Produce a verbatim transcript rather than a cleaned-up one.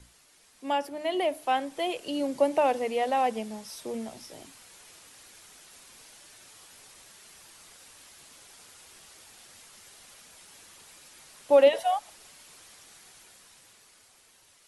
Más un elefante y un contador sería la ballena azul, no sé. Por eso,